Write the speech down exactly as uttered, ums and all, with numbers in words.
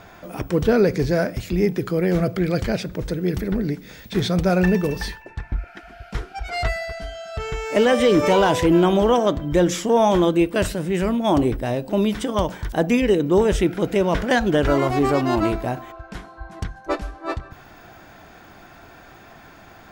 Appoggiarle che già i clienti correvano a aprire la cassa, portare via il fermo lì, senza andare al negozio. E la gente là si innamorò del suono di questa fisarmonica e cominciò a dire dove si poteva prendere la fisarmonica.